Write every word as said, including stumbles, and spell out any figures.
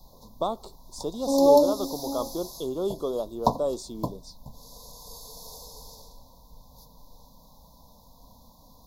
Bach sería celebrado como campeón heroico de las libertades civiles.